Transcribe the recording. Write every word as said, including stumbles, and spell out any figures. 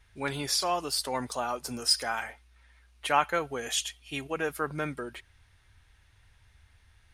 When he saw the storm clouds in the sky, Jaka wished he would have remembered